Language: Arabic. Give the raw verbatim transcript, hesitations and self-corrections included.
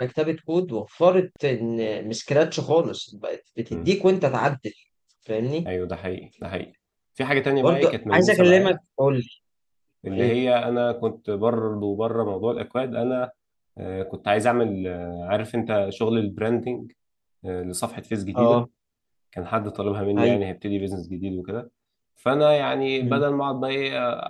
مكتبة كود وفرت ان من سكراتش خالص، بقت مم. بتديك وانت تعدل. فاهمني؟ ايوه ده حقيقي، ده حقيقي. في حاجه تانية بقى هي برضه كانت عايز ملموسه اكلمك، معايا، قول لي. اللي ايه؟ هي انا كنت برضه بره موضوع الاكواد. انا آه، كنت عايز اعمل، آه، عارف انت شغل البراندنج آه، لصفحه فيس اه. جديده. كان حد طالبها مني، ايوه. يعني هيبتدي بيزنس جديد وكده. فانا يعني مم. بدل ما اقعد بقى ايه